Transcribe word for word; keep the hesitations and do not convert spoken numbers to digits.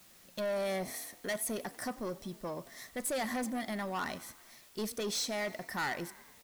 if, let's say, a couple of people, let's say a husband and a wife, if they shared a car, if